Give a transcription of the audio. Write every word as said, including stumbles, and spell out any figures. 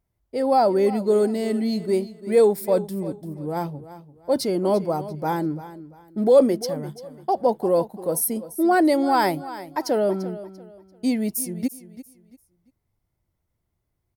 ewu a wee rigoro n'elu igwe rie ụfọdụ ukpuru ahụ. O chere na ọ bụ abụba anụ. Mgbe o mechara, ọ kpọkuru ọkụkọ sị, nwanne m nwaanyị, achọrọ m iritu